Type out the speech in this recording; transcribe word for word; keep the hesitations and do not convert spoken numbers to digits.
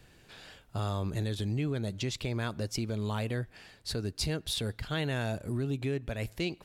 Um, and there's a new one that just came out that's even lighter. So the temps are kind of really good, but I think